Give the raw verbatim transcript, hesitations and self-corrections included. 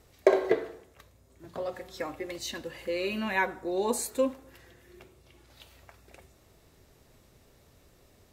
Coloca aqui, ó, pimentinha do reino, é a gosto.